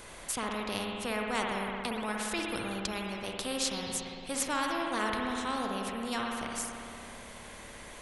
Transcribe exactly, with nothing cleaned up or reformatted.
Saturday, fair weather, and more frequently during the vacations, his father allowed him a holiday from the office.